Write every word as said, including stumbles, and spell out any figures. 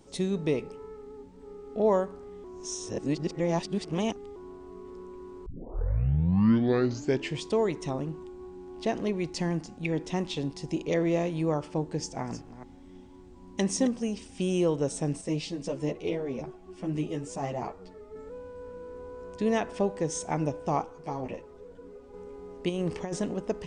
too big, or realize that your storytelling. Gently return your attention to the area you are focused on, and simply feel the sensations of that area from the inside out. Do not focus on the thought about it. Being present with the